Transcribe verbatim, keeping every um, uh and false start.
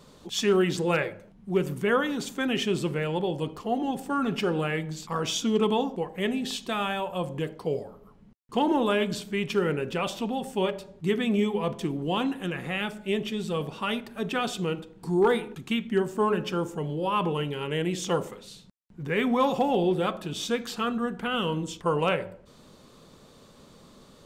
series leg. With various finishes available, the Como furniture legs are suitable for any style of decor. Como legs feature an adjustable foot, giving you up to one and a half inches of height adjustment, great to keep your furniture from wobbling on any surface. They will hold up to six hundred pounds per leg.